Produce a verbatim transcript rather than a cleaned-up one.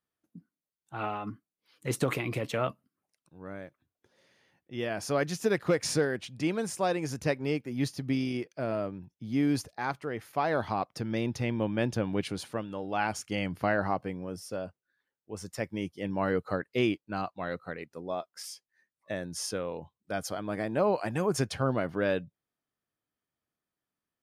um, they still can't catch up. Right. Yeah. So I just did a quick search. Demon sliding is a technique that used to be um, used after a fire hop to maintain momentum, which was from the last game. Fire hopping was uh, was a technique in Mario Kart eight, not Mario Kart eight Deluxe. And so that's why I'm like, I know, I know it's a term I've read